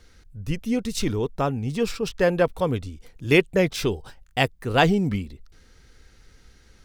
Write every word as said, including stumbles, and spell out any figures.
দ্বিতীয়টি ছিল তাঁর নিজস্ব stand up comedy, late night show, ‘এক রাহিন বীর’।